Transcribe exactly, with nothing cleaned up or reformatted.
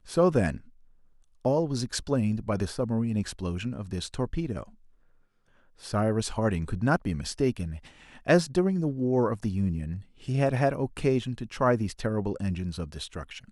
So then, all was explained by the submarine explosion of this torpedo. Cyrus Harding could not be mistaken, as during the War of the Union he had had occasion to try these terrible engines of destruction.